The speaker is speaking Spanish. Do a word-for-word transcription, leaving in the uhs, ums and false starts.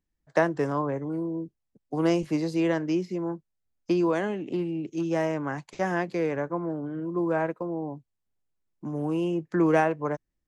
Bastante, ¿no? Ver un, un edificio así grandísimo. Y bueno, y, y además que, ajá, que era como un lugar como muy plural, por así.